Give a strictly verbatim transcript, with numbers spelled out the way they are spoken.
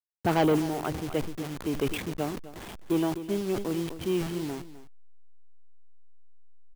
Parallèlement à ses activités d'écrivain, il enseigne au lycée Vimont.